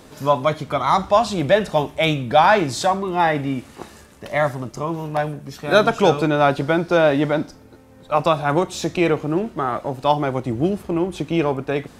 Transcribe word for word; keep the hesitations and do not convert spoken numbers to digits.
wat, wat je kan aanpassen. Je bent gewoon één guy, een samurai die de air van de troon van mij moet beschermen. Ja, dat klopt zo. Inderdaad. Je bent, uh, je bent, althans, hij wordt Sekiro genoemd, maar over het algemeen wordt hij Wolf genoemd. Sekiro betekent